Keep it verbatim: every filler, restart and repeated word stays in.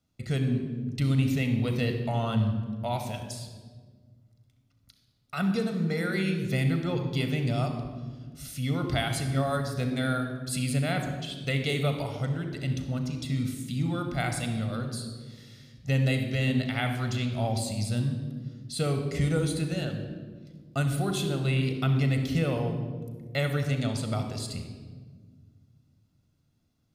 They couldn't do anything with it on offense. I'm going to marry Vanderbilt giving up fewer passing yards than their season average. They gave up one hundred twenty-two fewer passing yards than they've been averaging all season. So kudos to them. Unfortunately, I'm going to kill everything else about this team.